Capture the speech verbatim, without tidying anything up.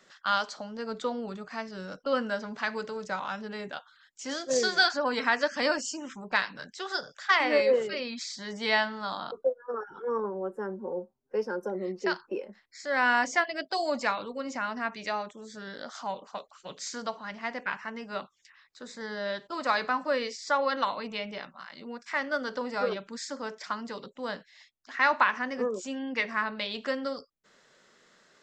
啊，从这个中午就开始炖的什么排骨豆角啊之类的，其实吃对，的时候也还是很有幸福感的，就是太对，费时间了。嗯，我赞同，非常赞同这一像点。是啊，像那个豆角，如果你想让它比较就是好好好吃的话，你还得把它那个就是豆角一般会稍微老一点点嘛，因为太嫩的豆角也嗯不适合长久的炖，还要把它那个嗯，筋给它每一根都